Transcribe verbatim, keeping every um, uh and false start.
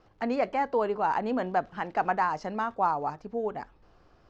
อันนี้อย่าแก้ตัวดีกว่าอันนี้เหมือนแบบหันกลับมาด่าฉันมากกว่าว่ะที่พูดอ่ะ